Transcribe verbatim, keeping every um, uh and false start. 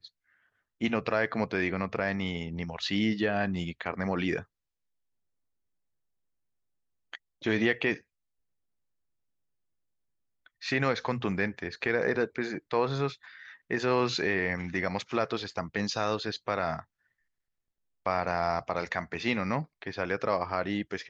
Y no trae, como te digo, no trae ni, ni morcilla, ni carne molida. Yo diría que sí, no, es contundente. Es que era, era, pues, todos esos, esos eh, digamos, platos están pensados es para, para, para el campesino, ¿no? Que sale a trabajar y pues